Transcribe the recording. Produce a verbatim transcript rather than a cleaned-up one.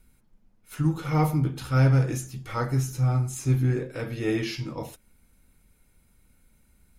Flughafenbetreiber ist die Pakistan Civil Aviation Authority.